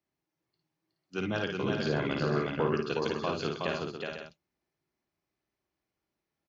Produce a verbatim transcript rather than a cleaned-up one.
The medical examiner reported that the cause of death